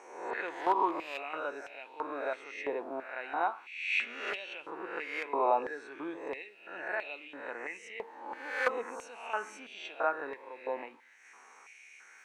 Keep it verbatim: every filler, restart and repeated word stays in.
Ворогу andare ormai associare Ucraina și ceea ce a făcut premierul olandez Rutte în întreaga lui intervenție, nu pot decât să falsifice datele problemei.